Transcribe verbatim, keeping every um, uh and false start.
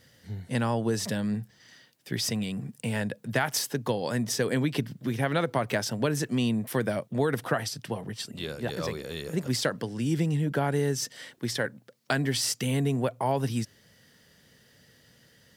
mm. in all wisdom through singing. And that's the goal. And so, and we could, we could have another podcast on what does it mean for the word of Christ to dwell richly. Yeah, yeah, oh, like, yeah, yeah. I think we start believing in who God is. We start understanding what all that he's